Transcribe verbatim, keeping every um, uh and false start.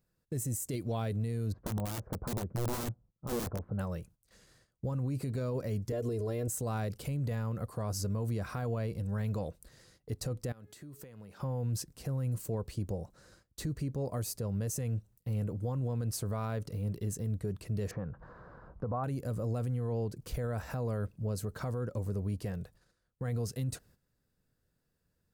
This is Statewide News from Alaska Public Media. I'm Michael Finelli. One week ago, a deadly landslide came down across Zimovia Highway in Wrangell. It took down two family homes, killing four people. Two people are still missing, and one woman survived and is in good condition. The body of eleven-year-old Kara Heller was recovered over the weekend. Wrangell's inter-